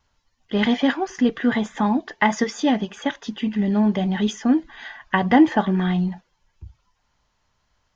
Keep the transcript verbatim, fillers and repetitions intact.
Les références les plus récentes associent avec certitude le nom d'Henryson à Dunfermline.